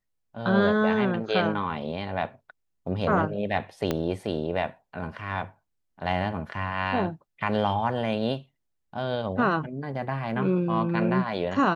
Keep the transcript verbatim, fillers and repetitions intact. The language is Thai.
เอออ่าแบบอยากให้มันเย็นค่ะหน่อยแบบผมเห็นมันมีค่ะแบบสีสีแบบหลังคาอะไรนะหลังคาค่ะกันร้อนอะไรอย่างนี้เออผมว่าค่ะมันน่าจะได้อืเนาะพอกันได้มอยู่นะค่ะ